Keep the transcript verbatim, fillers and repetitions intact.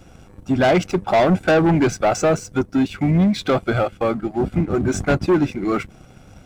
Die leichte Braunfärbung des Wassers wird durch Huminstoffe hervorgerufen und ist natürlichen Ursprungs.